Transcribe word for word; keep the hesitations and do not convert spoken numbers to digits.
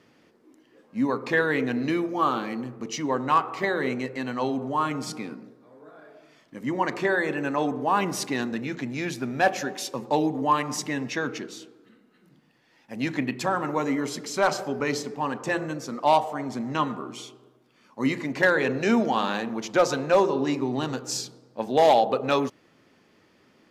You are carrying a new wine, but you are not carrying it in an old wineskin. If you want to carry it in an old wineskin, then you can use the metrics of old wineskin churches. And you can determine whether you're successful based upon attendance and offerings and numbers. Or you can carry a new wine which doesn't know the legal limits of law, but knows